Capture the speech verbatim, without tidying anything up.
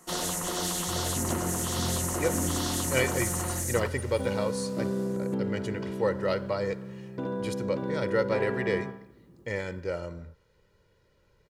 Yep. And I, I, you know, I think about the house. I, I mentioned it before. I drive by it just about, yeah, I drive by it every day. And um,